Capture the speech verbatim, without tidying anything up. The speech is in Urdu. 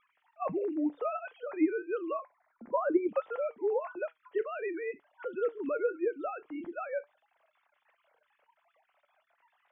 ابو موسیٰ اشعری رضی اللہ والی بصرت عالم کے بارے میں حضرت عمر رضی اللہ کی ہدایت